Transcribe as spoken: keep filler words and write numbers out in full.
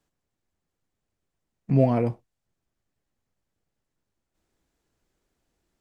Mualo.